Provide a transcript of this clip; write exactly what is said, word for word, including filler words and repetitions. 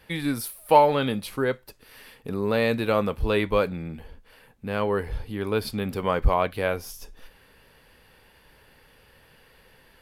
You just fallen and tripped and landed on the play button. Now we're you're listening to my podcast.